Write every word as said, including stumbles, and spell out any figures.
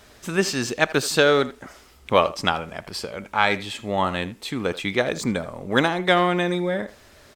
So this is episode, well, it's not an episode. I just wanted to let you guys know we're not going anywhere.